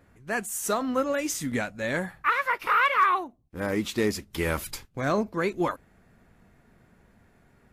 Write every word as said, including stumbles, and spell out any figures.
That's some little ace you got there. Avocado! Yeah, each day's a gift. Well, great work.